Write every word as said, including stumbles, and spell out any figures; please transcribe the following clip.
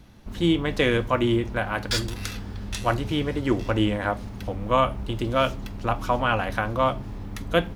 พี่ไม่เจอพอดีแหละอาจจะเป็นวันที่พี่ไม่ได้อยู่พอดีนะครับผมก็จริงๆก็รับเขามาหลายครั้งก็ก็